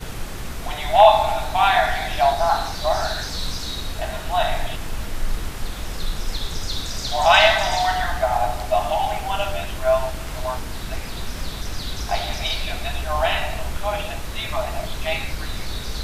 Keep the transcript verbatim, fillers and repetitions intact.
When you walk through the fire, you shall not burn in the flesh. For I am the Lord your God, the Holy One of Israel, your Savior. I give each of this your ransom, Cush and Seba, in exchange for you.